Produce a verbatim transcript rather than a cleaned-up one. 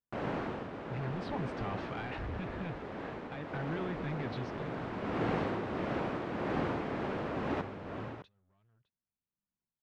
Man, this one's tough. I, I, I really think it's just...